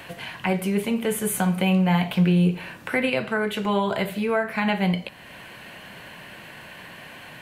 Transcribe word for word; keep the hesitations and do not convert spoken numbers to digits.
I do think this is something that can be pretty approachable if you are kind of an